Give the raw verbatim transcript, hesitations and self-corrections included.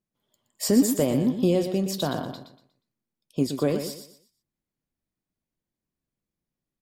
Since then he has been styled His Grace